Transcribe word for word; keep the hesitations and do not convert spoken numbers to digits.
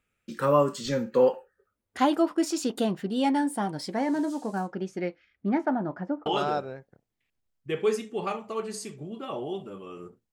川内淳と介護福祉士兼フリーアナウンサーの柴山信子がお送りする皆様の家族onda. Depois empurraram um tal de segunda onda, mano.